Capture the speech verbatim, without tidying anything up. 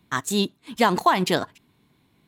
打击，让患者